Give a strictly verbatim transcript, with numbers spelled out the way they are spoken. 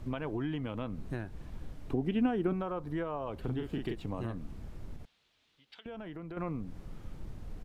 만약 올리면은 예. 독일이나 이런 나라들이야 견딜 수 있겠지만은 예. 이탈리아나 이런 데는